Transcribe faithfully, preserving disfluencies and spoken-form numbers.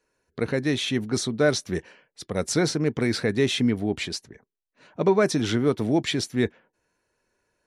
проходящие в государстве, с процессами, происходящими в обществе. Обыватель живет в обществе,